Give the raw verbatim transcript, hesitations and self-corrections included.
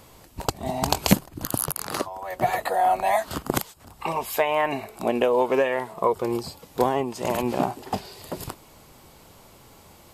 And all the way back around there. Little fan window over there opens, blinds, and uh,